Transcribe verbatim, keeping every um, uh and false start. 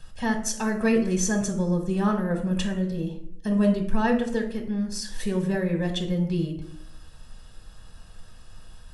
Cats are greatly sensible of the honor of maternity, and when deprived of their kittens, feel very wretched indeed.